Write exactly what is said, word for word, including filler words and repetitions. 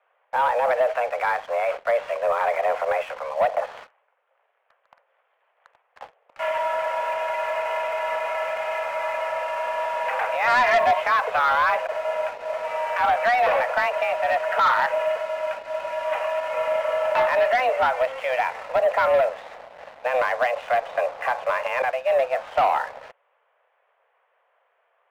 Well, I never did think the guys from the eighth Precinct knew how to get information from a witness. Yeah, I heard the shots, all right. I was draining the crankcase of this car, and the drain plug was chewed up. Wouldn't come loose. Then my wrench slips and cuts my hand. I begin to get sore.